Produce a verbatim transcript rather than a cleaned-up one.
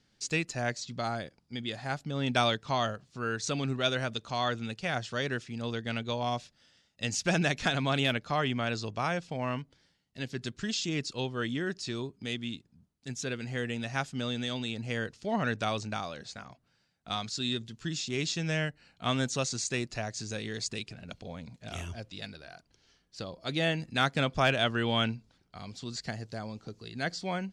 State tax, you buy maybe a half million dollar car for someone who'd rather have the car than the cash, right? Or if you know they're going to go off and spend that kind of money on a car, you might as well buy it for them. And if it depreciates over a year or two, maybe instead of inheriting the half a million, they only inherit four hundred thousand dollars now. Um, so you have depreciation there, um, and it's less estate taxes that your estate can end up owing uh, yeah. at the end of that. So again, not going to apply to everyone. Um, so we'll just kind of hit that one quickly. Next one